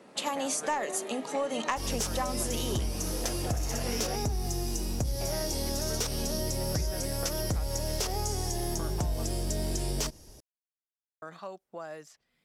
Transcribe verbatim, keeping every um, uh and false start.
Chinese stars, including actress Zhang Ziyi. Her hope was